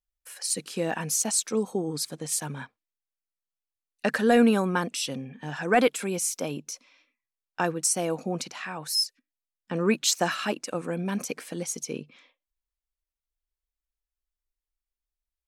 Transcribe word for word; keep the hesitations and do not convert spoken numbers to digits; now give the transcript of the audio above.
secure ancestral halls for the summer. A colonial mansion, a hereditary estate, I would say a haunted house, and reach the height of romantic felicity.